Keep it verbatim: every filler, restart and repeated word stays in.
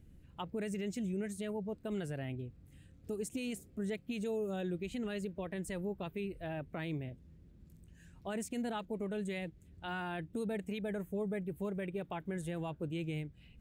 आपको residential units जो है वो बहुत कम नज़र आएंगे। तो इसलिए इस प्रोजेक्ट की जो लोकेशन वाइज इंपॉर्टेंस है वो काफ़ी प्राइम है। और इसके अंदर आपको टोटल जो है टू बेड, थ्री बेड और फोर बेड फोर बेड के अपार्टमेंट्स जो हैं वो आपको दिए गए हैं।